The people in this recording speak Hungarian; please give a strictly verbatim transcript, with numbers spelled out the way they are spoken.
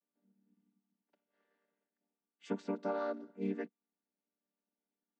Sokszor talán évek